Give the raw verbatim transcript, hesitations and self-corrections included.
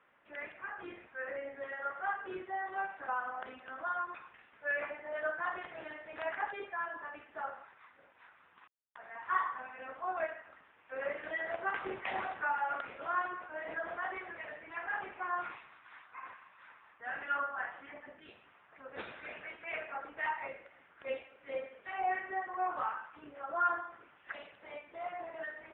Three puppies, three little puppies, and we're crawling along. Three little puppies, we're gonna sing our puppy song, puppy song. On our hat, I'm gonna go forward. Three little puppies, and we're crawling along. Three little puppies, we're gonna sing our puppy song. Then I'm gonna go like here's the seat. So we're gonna great, great bears, puppy backwards. Great big bears, and we're walking along. Great big bears, we're gonna sing